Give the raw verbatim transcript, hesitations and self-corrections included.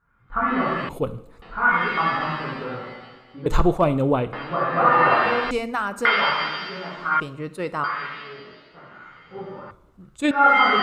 他没有混，他还是把你当成一个一个他不欢迎的外人。接纳这个，你觉得最大的最大的